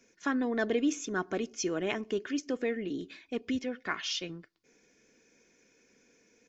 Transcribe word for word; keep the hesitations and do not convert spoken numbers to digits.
Fanno una brevissima apparizione anche Christopher Lee e Peter Cushing.